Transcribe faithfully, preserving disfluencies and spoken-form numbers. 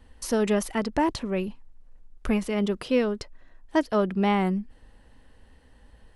Soldiers at the battery. Prince Andrew killed that old man.